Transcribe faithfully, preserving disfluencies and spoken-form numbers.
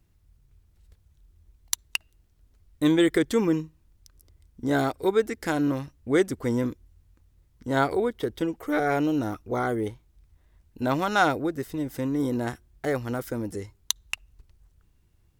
Mbirikatu mu no, nea obedzi kan no woedzi konyim. Nea ɔretwa tono koraa no na ɔawe. Na hɔn a wodzi finimfin no nyinaa ayɛ hɔn afam dze.